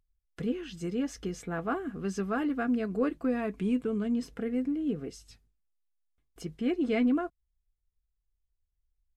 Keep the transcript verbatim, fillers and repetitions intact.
Прежде резкие слова вызывали во мне горькую обиду на несправедливость. Теперь я не могу